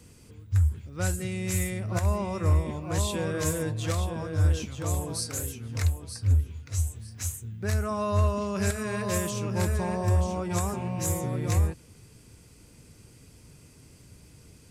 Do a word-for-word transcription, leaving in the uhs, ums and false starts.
ولی آرامش جانش حسین به راه عشق و پایان